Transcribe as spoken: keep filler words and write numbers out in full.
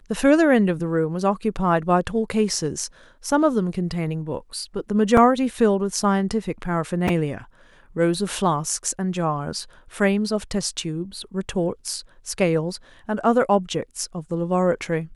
The further end of the room was occupied by tall cases, some of them containing books, but the majority filled with scientific paraphernalia, rows of flasks and jars, frames of test tubes, retorts, scales, and other objects of the laboratory.